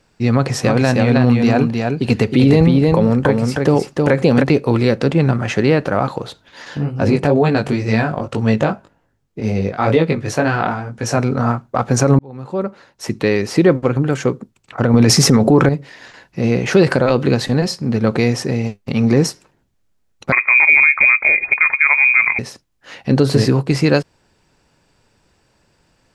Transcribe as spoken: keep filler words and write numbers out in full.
idioma que se Como que habla a se nivel habla a nivel mundial mundial y que te y que te piden piden como un como un requisito requisito prácticamente obligatorio en la mayoría de trabajos. Así que está buena tu idea o tu meta. Eh, habría que empezar a, a empezar a, a pensarlo un poco mejor. Si te sirve, por ejemplo, yo, ahora que me lo decís, se me ocurre, eh, yo he descargado aplicaciones de lo que es eh, inglés. Entonces, si Sí. vos quisieras